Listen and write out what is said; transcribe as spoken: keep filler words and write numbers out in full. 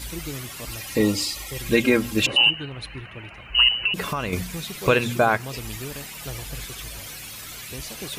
is they give the honey, but in fact